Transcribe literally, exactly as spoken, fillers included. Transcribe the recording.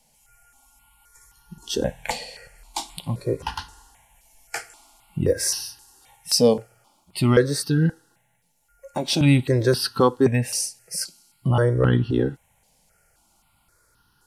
check. Okay. Yes. So to register, actually you can just copy this line right here